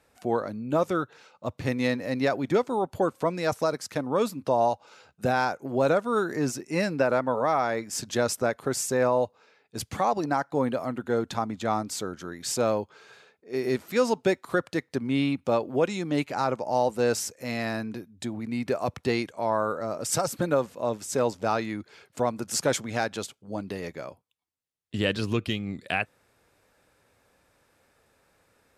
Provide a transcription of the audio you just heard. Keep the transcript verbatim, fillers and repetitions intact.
for another opinion. And yet we do have a report from the Athletic's Ken Rosenthal that whatever is in that M R I suggests that Chris Sale is probably not going to undergo Tommy John surgery. So it feels a bit cryptic to me, but what do you make out of all this? And do we need to update our uh, assessment of, of Sale's value from the discussion we had just one day ago? Yeah, just looking at